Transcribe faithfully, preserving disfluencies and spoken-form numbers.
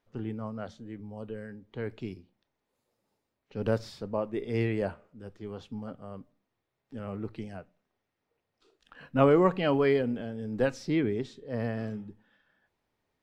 actually known as the modern Turkey. So that's about the area that he was, um, you know, looking at. Now we're working our way in, in that series, and